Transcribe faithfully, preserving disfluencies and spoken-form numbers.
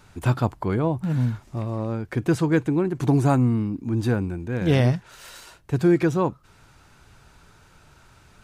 안타깝고요. 음. 어, 그때 소개했던 건 이제 부동산 문제였는데 예. 대통령께서